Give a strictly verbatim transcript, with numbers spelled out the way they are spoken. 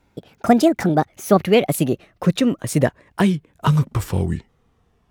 ꯈꯣꯟꯖꯦꯜ ꯈꯪꯕ ꯁꯣꯐꯠꯋꯦꯌꯔ ꯑꯁꯤꯒꯤ ꯈꯨꯆꯨꯝ ꯑꯁꯤꯗ ꯑꯩ ꯑꯉꯛꯄ ꯐꯥꯎꯏ꯫